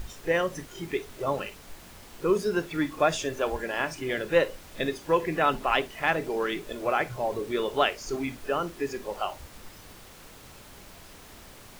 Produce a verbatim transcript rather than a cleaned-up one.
fail to keep it going? Those are the three questions that we're going to ask you here in a bit, and it's broken down by category in what I call the Wheel of Life. So we've done physical health.